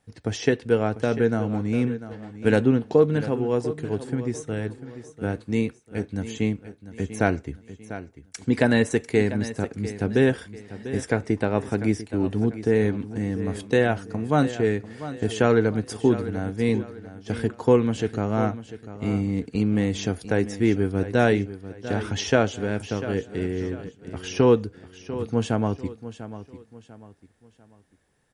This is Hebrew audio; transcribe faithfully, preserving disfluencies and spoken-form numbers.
להתפשט ברעתה בין ההרמוניים, ולדון את כל בני חבורה זו כרודפים את ישראל, והתני את נפשי הצלתי. מכאן העסק מסתבך, הזכרתי את הרב חגיס כי הוא דמות מפתח, כמובן שאפשר ללמד זכות ולהבין שאחרי כל מה שקרה עם שבתאי צבי, בוודאי שהיה חשש והיה אפשר לחשוד, כמו שאמרתי,